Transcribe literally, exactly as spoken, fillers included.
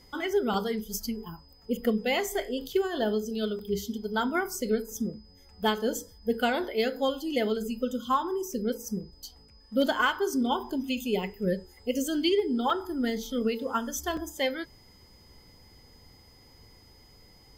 One is a rather interesting app. It compares the A Q I levels in your location to the number of cigarettes smoked. That is, the current air quality level is equal to how many cigarettes smoked. Though the app is not completely accurate, it is indeed a non-conventional way to understand the several